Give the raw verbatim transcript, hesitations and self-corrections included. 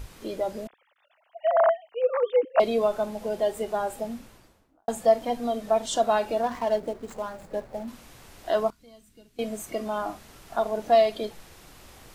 إيدابي بری وەکەم گۆ دەزێ بازم ئەس دەرکەتمە بەرشە باگەڕە حالەتە پیشوانزگردن وەختی ئەزگردی مسکرمە غرفەیەکی